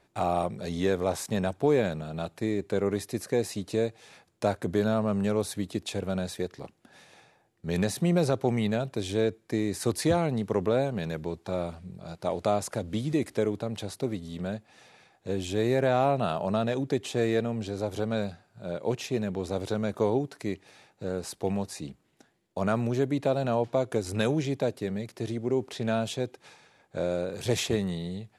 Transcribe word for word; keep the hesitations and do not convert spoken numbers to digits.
a je vlastně napojen na ty teroristické sítě, tak by nám mělo svítit červené světlo. My nesmíme zapomínat, že ty sociální problémy nebo ta, ta otázka bídy, kterou tam často vidíme, že je reálná. Ona neuteče jenom, že zavřeme oči nebo zavřeme kohoutky s pomocí. Ona může být ale naopak zneužita těmi, kteří budou přinášet řešení